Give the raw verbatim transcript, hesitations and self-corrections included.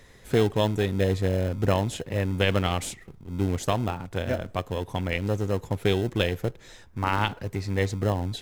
veel klanten in deze branche. En webinars doen we standaard. Uh, ja. Pakken we ook gewoon mee, omdat het ook gewoon veel oplevert. Maar het is in deze branche